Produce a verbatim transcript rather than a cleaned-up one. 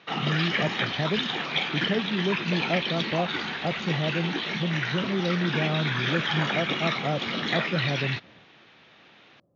me up to heaven, because you lift me up, up, up, up to heaven, when you gently lay me down, you lift me up, up, up, up to heaven.